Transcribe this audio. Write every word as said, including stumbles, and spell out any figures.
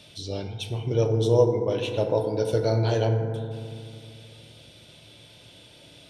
sein. Ich mache mir darum Sorgen, weil ich glaube, auch in der Vergangenheit haben